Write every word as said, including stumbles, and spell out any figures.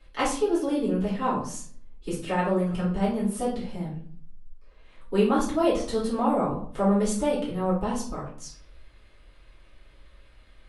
As he was leaving the house, his traveling companion said to him, "We must wait till tomorrow from a mistake in our passports."